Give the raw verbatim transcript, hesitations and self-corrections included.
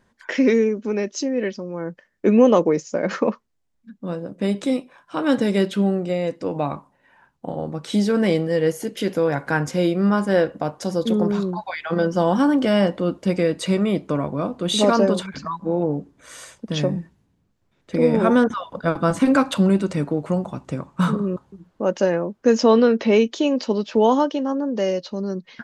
그분의 취미를 정말 응원하고 있어요. 맞아. 베이킹 하면 되게 좋은 게 또 막, 어, 막 기존에 있는 레시피도 약간 제 입맛에 맞춰서 조금 음, 바꾸고 이러면서 하는 게 또 되게 재미있더라고요. 또 시간도 맞아요, 잘 맞아요. 가고, 그쵸. 네. 되게 또, 하면서 약간 생각 정리도 되고 그런 것 같아요. 음, 맞아요. 그래서 저는 베이킹 저도 좋아하긴 하는데, 저는